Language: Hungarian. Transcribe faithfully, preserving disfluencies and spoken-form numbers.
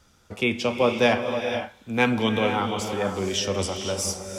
a két csapat, de nem gondolnám azt, hogy ebből is sorozat lesz.